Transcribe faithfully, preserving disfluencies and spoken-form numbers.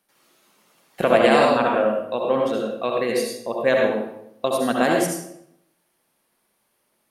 Treballà el marbre, el bronze, el gres, el ferro, els metalls.